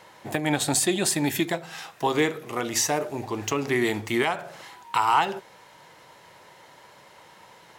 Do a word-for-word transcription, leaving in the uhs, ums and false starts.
En términos sencillos, significa poder realizar un control de identidad a alto